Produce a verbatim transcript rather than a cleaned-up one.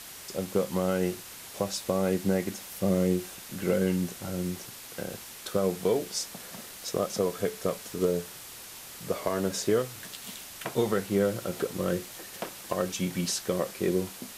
I've got my plus five, negative five, ground and uh, twelve volts. So that's all hooked up to the, the harness here. Over here I've got my R G B SCART cable,